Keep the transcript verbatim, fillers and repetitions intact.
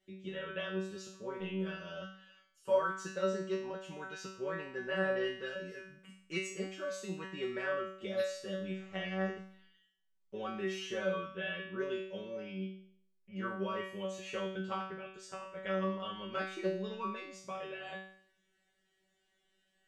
You know, that was disappointing. Uh, farts, it doesn't get much more disappointing than that, and uh, it's interesting with the amount of guests that we've had on this show that really only your wife wants to show up and talk about this topic. Um, um, I'm actually a little amazed by that.